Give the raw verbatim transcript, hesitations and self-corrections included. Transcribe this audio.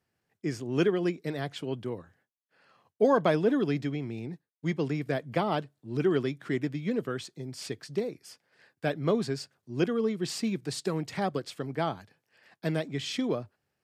is literally an actual door? Or by literally, do we mean we believe that God literally created the universe in six days, that Moses literally received the stone tablets from God, and that Yeshua